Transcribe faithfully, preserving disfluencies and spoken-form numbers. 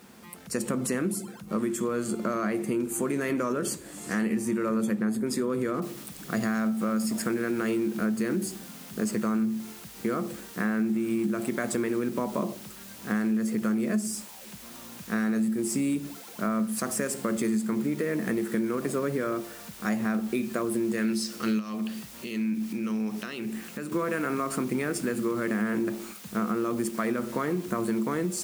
chest of gems, uh, which was uh, I think forty-nine dollars, and it's zero dollars right now. As you can see over here, I have uh, six hundred nine uh, gems. Let's hit on here, and the lucky patcher menu will pop up, and let's hit on yes. And as you can see, uh, success, purchase is completed. And if you can notice over here, I have eight thousand gems unlocked in no time. Let's go ahead and unlock something else. Let's go ahead and uh, unlock this pile of coin, one thousand coins.